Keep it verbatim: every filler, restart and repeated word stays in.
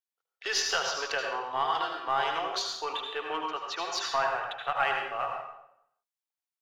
Ist das mit der normalen Meinungs- und Demonstrationsfreiheit vereinbar?